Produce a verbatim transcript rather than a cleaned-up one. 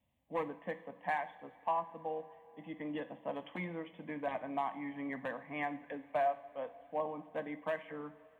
where the tick's attached as possible. If you can get a set of tweezers to do that and not using your bare hands is best, but slow and steady pressure